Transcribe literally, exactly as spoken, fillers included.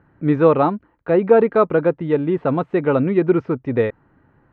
ಮಿಜೋರಾಂ ಕೈಗಾರಿಕಾ ಪ್ರಗತಿಯಲ್ಲಿ ಸಮಸ್ಯೆಗಳನ್ನು ಎದುರಿಸುತ್ತಿದೆ.